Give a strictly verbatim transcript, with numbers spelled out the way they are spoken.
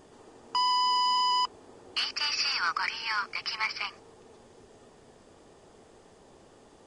イーティーシー をご利用できません。